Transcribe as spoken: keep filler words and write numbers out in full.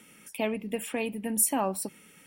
carried the freight themselves